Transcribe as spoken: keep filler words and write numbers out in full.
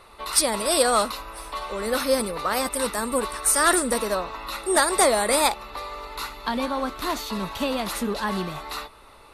じゃねえよ。俺の部屋にも前当ての段ボールたくさんあるんだけど。なんだよあれ。あれは私の敬愛するアニメ。